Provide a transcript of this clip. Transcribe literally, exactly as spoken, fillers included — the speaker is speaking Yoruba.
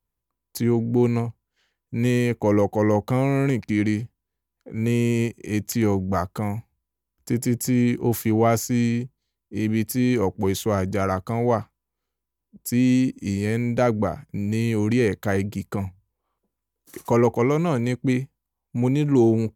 tí ó gbóná ní kọ̀lọ̀kọ̀lọ̀ kan rìn kiri ní etí ọgbà kan títí tí ó fi wá sí ibi tí ọ̀pọ̀ èso àjàrà kan wà tí ìyẹn ń dàgbà ní orí ẹ̀ka igi kan. Kọ̀lọ̀kọ̀lọ̀ náà ní pé mo nílò ohun